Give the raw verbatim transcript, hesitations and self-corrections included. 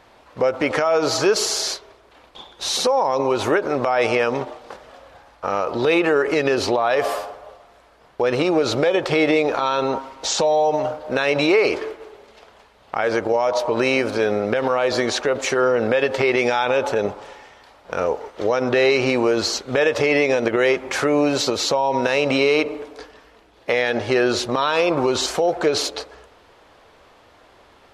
but because this song was written by him uh, later in his life when he was meditating on Psalm ninety-eight. Isaac Watts believed in memorizing Scripture and meditating on it, and uh, one day he was meditating on the great truths of Psalm ninety-eight, and his mind was focused